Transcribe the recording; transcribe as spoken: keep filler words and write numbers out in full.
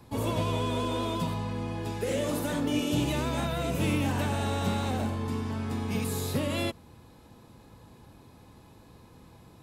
Deus da minha vida.